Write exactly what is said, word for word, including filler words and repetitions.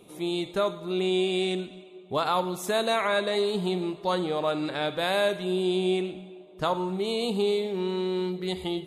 في تضليل وأرسل عليهم طيرا أبابيل ترميهم بحجارة